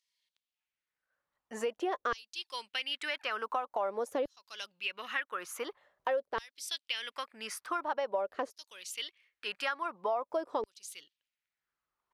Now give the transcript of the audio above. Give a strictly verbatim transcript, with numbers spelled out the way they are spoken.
যেতিয়া আইটি কোম্পানীটোৱে তেওঁলোকৰ কৰ্মচাৰীসকলক ব্যৱহাৰ কৰিছিল আৰু তাৰ পিছত তেওঁলোকক নিষ্ঠুৰভাৱে বৰখাস্ত কৰিছিল তেতিয়া মোৰ বৰকৈ খং উঠিছিল।